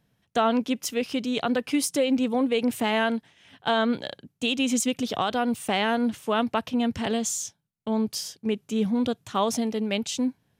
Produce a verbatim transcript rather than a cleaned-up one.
Dann gibt es welche, die an der Küste in die Wohnwegen feiern. Ähm, die, die es wirklich auch dann feiern vor dem Buckingham Palace und mit die hunderttausenden Menschen.